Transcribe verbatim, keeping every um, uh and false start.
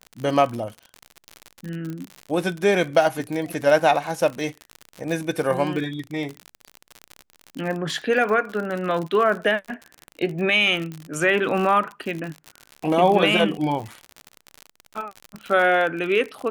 بمبلغ، مم. وتتضرب بقى في اتنين في تلاتة على حسب ايه نسبة الرهان مم. بين الاتنين. المشكلة برضو ان الموضوع ده ادمان زي القمار كده، ما هو زي ادمان. القمار. آه، فاللي بيدخل